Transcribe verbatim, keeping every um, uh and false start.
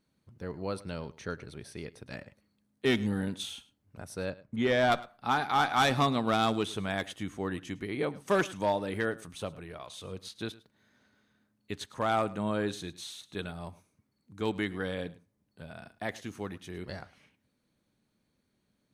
There was no church as we see it today. Ignorance. That's it? Yeah. I, I, I hung around with some Acts two forty-two people. You know, first of all, they hear it from somebody else. So it's just, it's crowd noise. It's, you know, Go Big Red, uh, Acts two forty-two. Yeah.